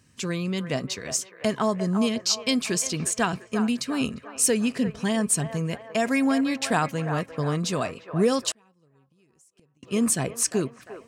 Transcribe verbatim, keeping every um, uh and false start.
dream adventures, and all the niche, interesting stuff in between, so you can plan something that everyone you're traveling with will enjoy. Real traveler reviews give the inside scoop